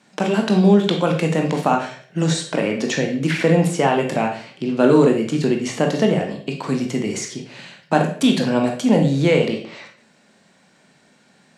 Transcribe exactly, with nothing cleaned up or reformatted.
Parlato molto qualche tempo fa, lo spread, cioè il differenziale tra il valore dei titoli di Stato italiani e quelli tedeschi, partito nella mattina di ieri